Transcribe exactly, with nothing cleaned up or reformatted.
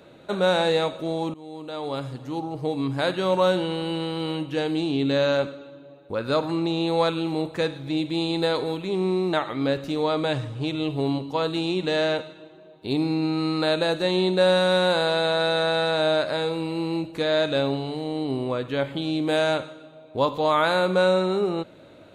ما يقولون واهجرهم هجرا جميلا وذرني والمكذبين أولي النعمة ومهلهم قليلا إن لدينا أنكالا وجحيما وطعاما